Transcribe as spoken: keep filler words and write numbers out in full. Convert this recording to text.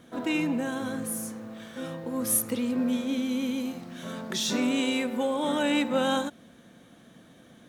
Веди нас устреми к живой воде.